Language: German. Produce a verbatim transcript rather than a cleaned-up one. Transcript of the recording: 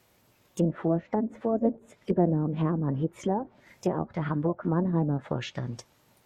Den Vorstandsvorsitz übernahm Hermann Hitzler, der auch der Hamburg-Mannheimer vorstand.